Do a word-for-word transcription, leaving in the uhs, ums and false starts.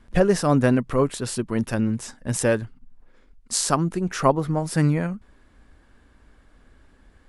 Pelisson then approached the superintendent and said, "Something troubles Monseigneur?"